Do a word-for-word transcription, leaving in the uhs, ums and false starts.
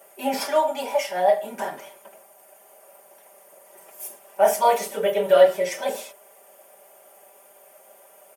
Ihn schlugen die Häscher im Bande. Was wolltest du mit dem Dolche? Sprich.